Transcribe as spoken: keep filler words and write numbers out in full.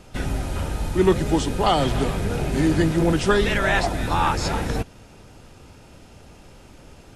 We're looking for supplies done. Anything you want to trade? Better ask the boss.